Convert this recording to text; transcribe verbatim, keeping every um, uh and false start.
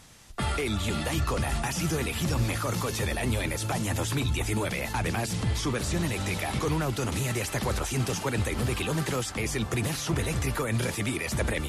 El Hyundai Kona ha sido elegido mejor coche del año en España dos mil diecinueve. Además, su versión eléctrica, con una autonomía de hasta cuatrocientos cuarenta y nueve kilómetros, es el primer subeléctrico en recibir este premio.